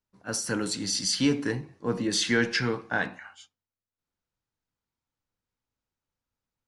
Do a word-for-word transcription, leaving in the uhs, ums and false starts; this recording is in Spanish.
hasta los diecisiete o dieciocho años.